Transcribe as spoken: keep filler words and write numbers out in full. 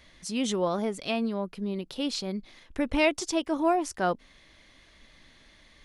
As usual, his annual communication prepared to take a horoscope.